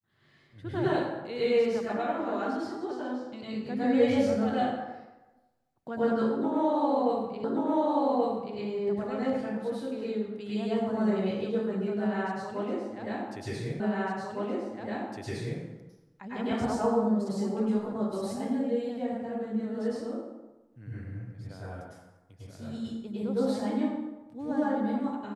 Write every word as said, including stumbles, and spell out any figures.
Chuta, eh, se acabaron robándose cosas. En, en cambio, ellas ahora, cuando uno, uno eh, te pone el recurso que pillían como de ellos vendiendo las coles, ¿ya? Sí, sí, sí. Las coles, ¿ya? Sí, sí, sí. Habían pasado, como, según yo, como dos años de ella estar vendiendo eso. Mm-hmm. Exacto. Exacto. Y en dos años pudo al menos